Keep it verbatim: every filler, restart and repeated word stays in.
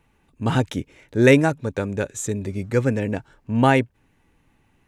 ꯃꯍꯥꯛꯀꯤ ꯂꯩꯉꯥꯛ ꯃꯇꯝꯗ ꯁꯤꯟꯙꯒꯤ ꯒꯚꯔꯅꯔꯅ ꯃꯥꯏ